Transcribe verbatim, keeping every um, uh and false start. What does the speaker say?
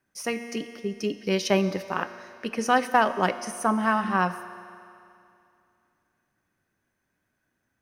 so deeply, deeply ashamed of that, because I felt like to somehow have